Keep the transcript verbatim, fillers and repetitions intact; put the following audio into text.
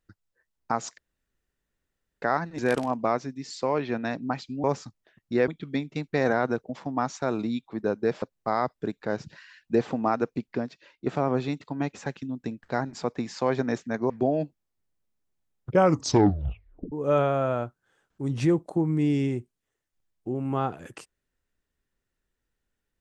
As carnes eram à base de soja, né? Mas, nossa, e é muito bem temperada, com fumaça líquida, defa pápricas, defumada picante. E eu falava, gente, como é que isso aqui não tem carne, só tem soja nesse negócio? Bom, Cara, ah, um dia eu comi uma.